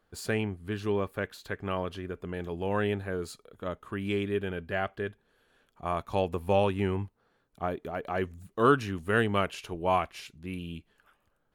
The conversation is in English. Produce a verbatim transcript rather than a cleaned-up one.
the same visual effects technology that The Mandalorian has uh, created and adapted, uh, called The Volume. I, I, I urge you very much to watch the